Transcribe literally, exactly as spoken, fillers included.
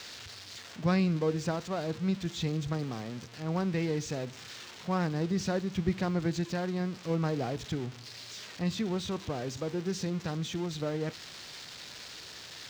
Guanyin Bodhisattva helped me to change my mind. And one day I said, Juan, I decided to become a vegetarian all my life too. And she was surprised, but at the same time she was very happy.